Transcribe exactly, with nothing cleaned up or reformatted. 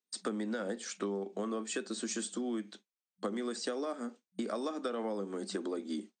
вспоминать, что он вообще-то существует по милости Аллаха, и Аллах даровал ему эти благие.